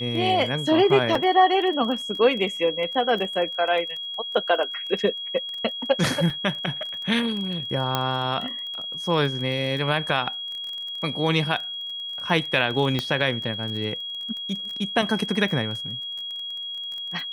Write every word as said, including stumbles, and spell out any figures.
ええ、なね、んそれでかはい。食べられるのがすごいですよね。ただでさえ辛いのに、もっと辛くするって。いや、あ、そうですね。でもなんか、ま、郷には入ったら郷に従えみたいな感じで、い一旦かけときたくなりますね。あ